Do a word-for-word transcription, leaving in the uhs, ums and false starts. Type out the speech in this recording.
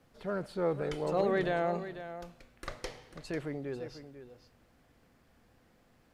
Turn it so they will. All the way down. All the way down. Let's see if we can do this.